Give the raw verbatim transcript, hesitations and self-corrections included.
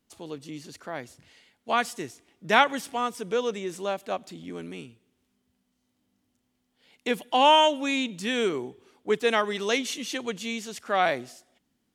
gospel of Jesus Christ. Watch this. That responsibility is left up to you and me. If all we do within our relationship with Jesus Christ